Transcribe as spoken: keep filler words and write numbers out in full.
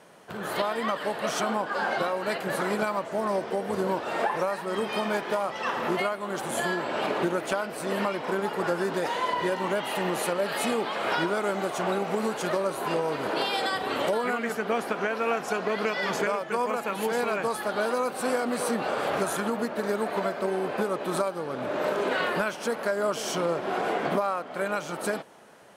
U stvarima pokušamo da u nekim sredinama ponovo pobudimo razvoj rukometa i drago mi je što su Piroćanci imali priliku da vide jednu repstivnu selekciju i verujem da ćemo i u buduće dolaziti ovde. Imali ste dosta gledalaca, dobra atmosfera, pretpostavljam uslove. Dobra atmosfera, dosta gledalaca i ja mislim da su ljubitelji rukometa u Pirotu zadovoljni. Nas čeka još dva trenažna centra.